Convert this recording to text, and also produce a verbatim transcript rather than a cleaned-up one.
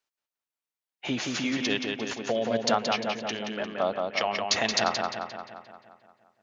He feuded with former Dungeon of Doom member John Tenta.